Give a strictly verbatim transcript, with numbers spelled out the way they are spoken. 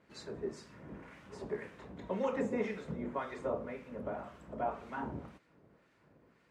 of his spirit. And what decisions do you find yourself making about, about the man?